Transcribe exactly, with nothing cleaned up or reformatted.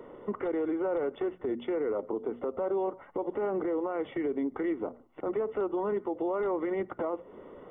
că realizarea acestei cereri a protestatarilor va putea îngreuna ieșirea din criză. În piața Adunării Populare au venit caz